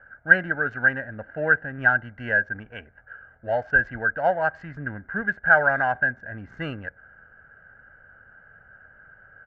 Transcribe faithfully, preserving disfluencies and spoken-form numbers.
Randy Arozarena in the fourth, and Yandy Diaz in the eighth. Wall says he worked all offseason to improve his power on offense, and he's seeing it.